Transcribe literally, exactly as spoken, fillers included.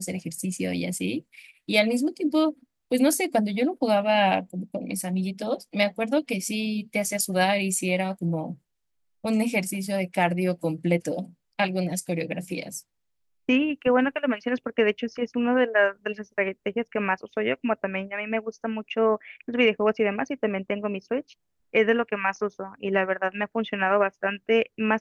hacer ejercicio y así. Y al mismo tiempo, pues no sé, cuando yo lo jugaba como con mis amiguitos, me acuerdo que sí te hacía sudar y sí era como un ejercicio de cardio completo, algunas coreografías. Sí, qué bueno que lo mencionas porque de hecho sí es una de, las de las estrategias que más uso yo, como también a mí me gustan mucho los videojuegos y demás y también tengo mi Switch, es de lo que más uso y la verdad me ha funcionado bastante, más